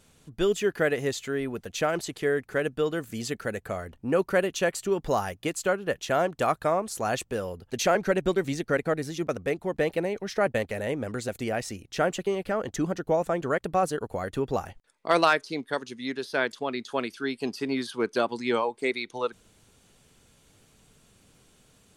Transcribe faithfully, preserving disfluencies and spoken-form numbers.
Build your credit history with the Chime Secured Credit Builder Visa Credit Card. No credit checks to apply. Get started at chime.com slash build. The Chime Credit Builder Visa Credit Card is issued by the Bancorp Bank N A or Stride Bank N A, members F D I C. Chime checking account and two hundred qualifying direct deposit required to apply. Our live team coverage of You Decide twenty twenty-three continues with W O K V Political.